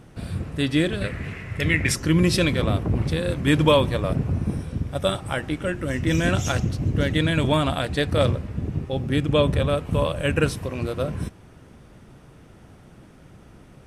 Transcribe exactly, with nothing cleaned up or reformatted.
तेजेर तेमी डिस्क्रिमिनेशन केलां, म्हणजे भेदभाव केला. आतां article twenty nine twenty nine one हाचे काल हो भेदभाव केला तो एड्रेस करूंक जाता.